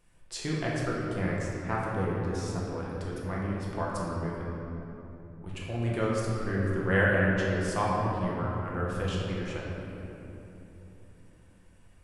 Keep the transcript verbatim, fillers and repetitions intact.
Two expert mechanics spend half a day to disassemble it into its minutest parts and remove it, which only goes to prove the rare energy of sovereign humor under official leadership.